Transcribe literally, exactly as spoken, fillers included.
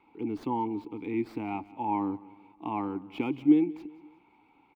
in the songs of Asaph are, are judgment,